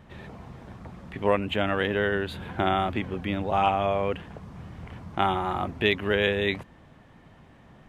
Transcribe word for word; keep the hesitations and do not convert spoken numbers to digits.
People running generators, uh, people being loud, uh, big rig.